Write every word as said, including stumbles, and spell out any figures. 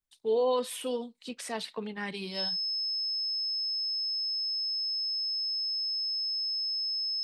Osso, o que que você acha que combinaria?